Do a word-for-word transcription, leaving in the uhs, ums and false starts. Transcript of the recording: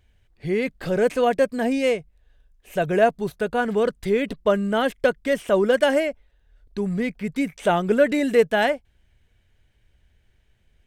हे खरंच वाटत नाहीये! सगळ्या पुस्तकांवर थेट पन्नास टक्के सवलत आहे. तुम्ही किती चांगलं डील देताय.